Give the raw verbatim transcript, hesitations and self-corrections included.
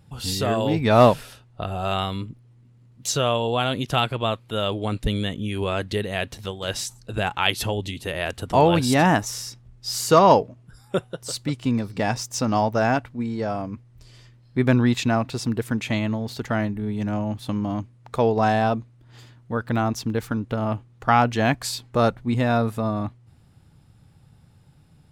So here we go. Um, so why don't you talk about the one thing that you uh, did add to the list that I told you to add to the oh, list? Oh, yes. So, speaking of guests and all that, we, um, we've been reaching out to some different channels to try and do, you know, some uh, collab, working on some different uh, projects. But we have... Uh,